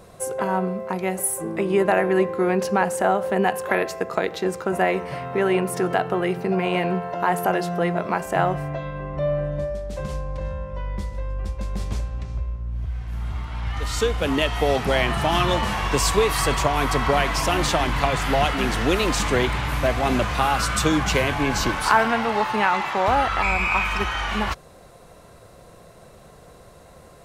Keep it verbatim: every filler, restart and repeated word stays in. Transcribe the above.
Um, I guess a year that I really grew into myself, and that's credit to the coaches because they really instilled that belief in me and I started to believe it myself. The Super Netball Grand Final, the Swifts are trying to break Sunshine Coast Lightning's winning streak. They've won the past two championships. I remember walking out on court um, after the